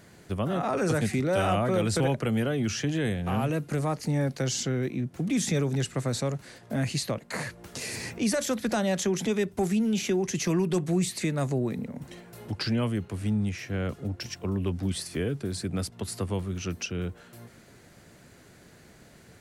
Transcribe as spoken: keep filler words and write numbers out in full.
Ale za chwilę. Tak, ale słowo premiera już się dzieje. Nie? Ale prywatnie też i publicznie również profesor e, historyk. I zacznę od pytania, czy uczniowie powinni się uczyć o ludobójstwie na Wołyniu? Uczniowie powinni się uczyć o ludobójstwie. To jest jedna z podstawowych rzeczy